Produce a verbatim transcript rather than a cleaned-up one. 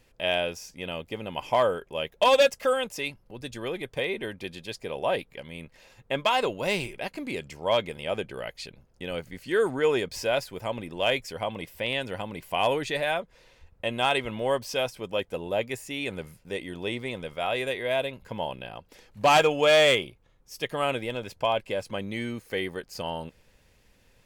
as, you know, giving them a heart, like, oh, that's currency. Well, did you really get paid, or did you just get a like? I mean, and by the way, that can be a drug in the other direction. You know, if, if you're really obsessed with how many likes or how many fans or how many followers you have, and not even more obsessed with, like, the legacy and the that you're leaving and the value that you're adding, come on now. By the way, stick around to the end of this podcast, my new favorite song.